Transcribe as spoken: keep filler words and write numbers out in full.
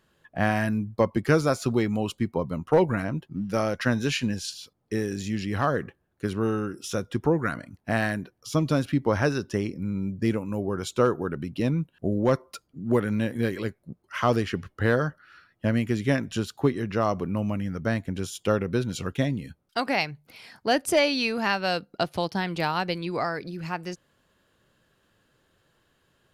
And but because that's the way most people have been programmed, the transition is is usually hard because we're set to programming. And sometimes people hesitate and they don't know where to start, where to begin, what what like, like how they should prepare. I mean, because you can't just quit your job with no money in the bank and just start a business, or can you? Okay, let's say you have a, a full-time job and you are you have this